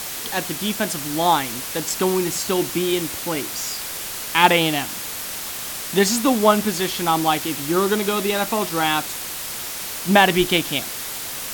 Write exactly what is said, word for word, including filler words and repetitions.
at the defensive line that's going to still be in place at A and M. This is the one position I'm like, if you're going to go to the N F L draft, Madubuike can't.